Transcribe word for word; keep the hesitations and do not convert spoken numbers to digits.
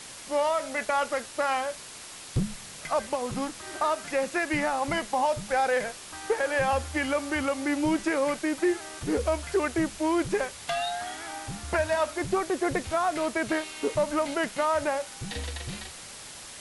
कौन मिटा सकता है? अब्बा हुजूर, आप जैसे भी हैं हमें बहुत प्यारे हैं। पहले आपकी लंबी लंबी मूंछें होती थी, अब छोटी पूंछ है। पहले आपके छोटे छोटे कान होते थे, अब लंबे कान है।